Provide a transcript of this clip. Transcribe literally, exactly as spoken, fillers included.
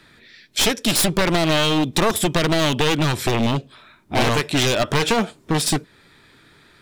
všetkých Supermanov, troch Supermanov do jedného filmu. A je taký, že a prečo? Proste